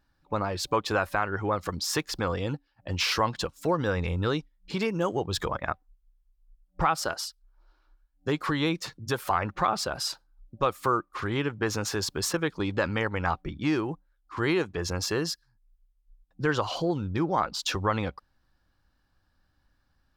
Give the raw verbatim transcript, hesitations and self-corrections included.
When I spoke to that founder who went from six million and shrunk to four million annually, he didn't know what was going on. Process. They create defined process. But for creative businesses specifically that may or may not be you, creative businesses, there's a whole nuance to running a